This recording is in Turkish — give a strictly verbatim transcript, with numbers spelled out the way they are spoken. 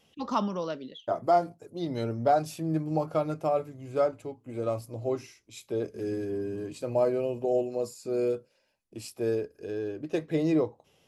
Çok hamur olabilir. Ya ben bilmiyorum. Ben şimdi bu makarna tarifi güzel, çok güzel aslında. Hoş işte eee, işte maydanozlu olması, işte eee, bir tek peynir yok.